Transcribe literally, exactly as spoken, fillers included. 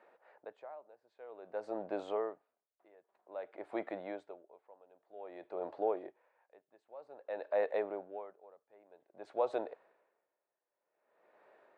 the child necessarily doesn't deserve it. Like if we could use the from an employee to employee, it, this wasn't an, a, a reward or a payment. This wasn't